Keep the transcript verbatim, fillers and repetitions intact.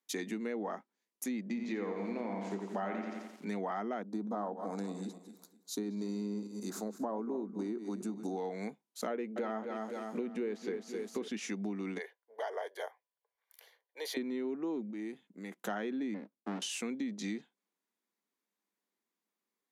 ìṣẹ́jú mẹ́wàá tí ìdíje ọ̀hún náà fi parí ni wàhálà dé bá ọkùnrin yìí. Ṣe ni ìfúnpá olóògbé Ojúgbò ọ̀hún sáré ga lójú ẹsẹ̀ tó sì ṣubú lulẹ̀ gbalaja. Níṣe ni olóògbé Mikaeli Ọ̀ṣúndìjí